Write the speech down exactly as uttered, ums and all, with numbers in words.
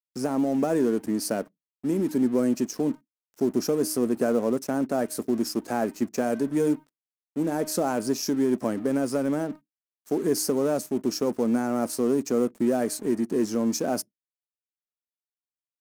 زمانبری داره تو این سبک. نمیتونی با اینکه چون فتوشاپ استفاده کرده حالا چند تا عکس خودش رو ترکیب کرده بیای اون عکس و ارزشش رو بیاری پایین. به نظر من استفاده از فتوشاپ و نرم افزارهایی که حالا توی عکس ادیت اجرا میشه از